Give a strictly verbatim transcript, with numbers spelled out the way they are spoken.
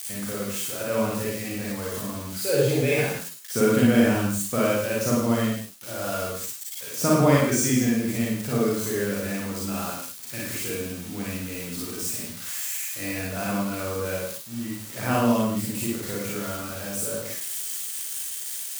and coached. I don't want to take anything away from him. So Jim Boeheim. So Jim Boeheim, but at some point, uh, at some point this season, it became totally clear that Dan was not interested in winning games with his team. And I don't know that you, how long you can keep a coach around that has that